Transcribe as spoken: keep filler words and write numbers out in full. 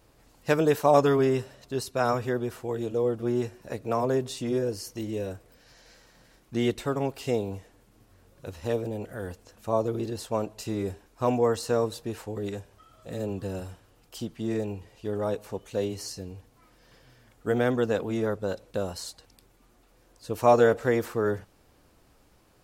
Heavenly Father, we just bow here before you, Lord. We acknowledge you as the uh, the eternal King of heaven and earth. Father, we just want to humble ourselves before you and uh, keep you in your rightful place and remember that we are but dust. So, Father, I pray for